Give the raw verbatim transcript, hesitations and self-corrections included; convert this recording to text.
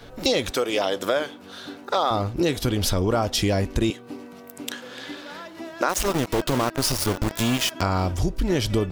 niektorí aj dve a niektorým sa uráči aj tri. Následne potom, ako sa zobudíš a vhupneš do